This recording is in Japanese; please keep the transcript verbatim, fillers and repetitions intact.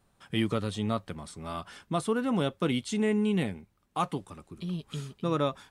いう形になってますが、まあ、それでもやっぱりいちねんにねん後から来ると。だから